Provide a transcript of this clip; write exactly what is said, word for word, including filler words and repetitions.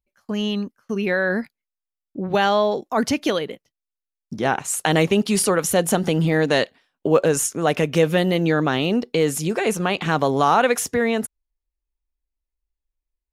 clean, clear, well articulated. Yes. And I think you sort of said something here that was like a given in your mind is you guys might have a lot of experience